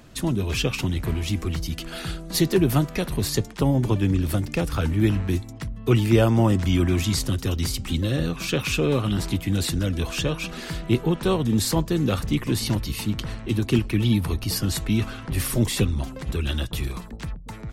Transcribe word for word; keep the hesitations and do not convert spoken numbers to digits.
de recherche en écologie politique. C'était le vingt-quatre septembre deux mille vingt-quatre à l'U L B. Olivier Hamon est biologiste interdisciplinaire, chercheur à l'Institut national de recherche et auteur d'une centaine d'articles scientifiques et de quelques livres qui s'inspirent du fonctionnement de la nature.